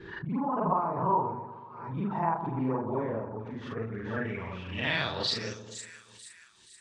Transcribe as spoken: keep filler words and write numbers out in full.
You want to buy a home, you have to be aware of what you spend your money on. Now, let's